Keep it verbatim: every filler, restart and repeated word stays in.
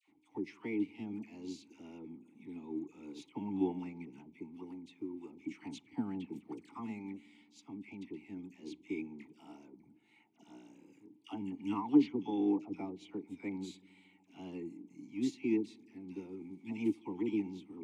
portrayed him as, um, you know, uh, stonewalling and not being willing to uh, be transparent and forthcoming. Some painted him as being uh, uh, unknowledgeable about certain things. Uh, you see it, and uh, many Floridians are